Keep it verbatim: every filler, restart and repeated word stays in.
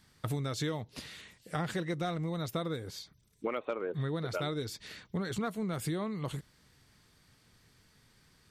La fundación. Ángel, ¿qué tal? Muy buenas tardes. Buenas tardes. Muy buenas tardes. Bueno, es una fundación...